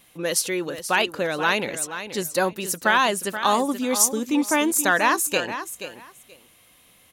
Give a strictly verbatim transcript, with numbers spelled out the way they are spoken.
Mystery with Mystery bite clear aligners. aligners. Just don't be surprised if all of your sleuthing friends start asking.